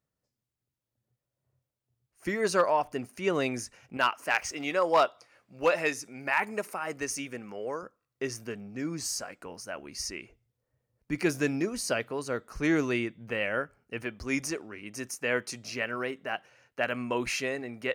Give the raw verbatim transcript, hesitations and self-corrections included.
Fears are often feelings, not facts. And you know what? What has magnified this even more is the news cycles that we see. Because the news cycles are clearly there. If it bleeds, it reads. It's there to generate that, that emotion and get